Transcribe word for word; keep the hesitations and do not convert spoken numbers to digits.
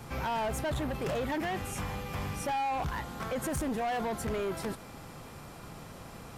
uh, especially with the eight hundreds. So it's just enjoyable to me to